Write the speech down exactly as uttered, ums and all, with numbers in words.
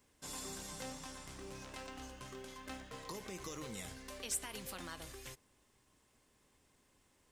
COPE Coruña. Estar informado.